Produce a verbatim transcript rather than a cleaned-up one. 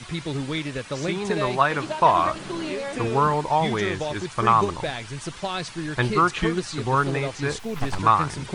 People who waited at the lake Seen today, in the light of thought, the world always is phenomenal, and virtue subordinates it to mind.